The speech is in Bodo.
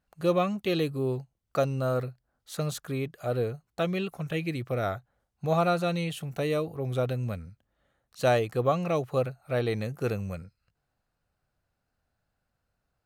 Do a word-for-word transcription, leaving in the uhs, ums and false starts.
गोबां तेलुगु, कन्नड़, संस्कृत आरो तमिल खन्थाइगिरिफोरा महाराजानि सुंथाइयाव रंजादोंमोन, जाय गोबां रावफोर रायलायनो गोरोंमोन।